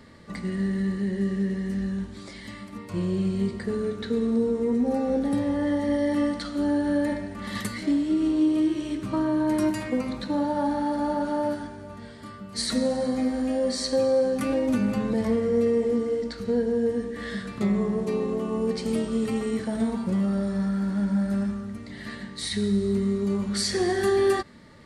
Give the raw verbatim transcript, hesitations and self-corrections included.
Que, et que tout mon être vibre pour toi, sois seul maître, ô divin roi, source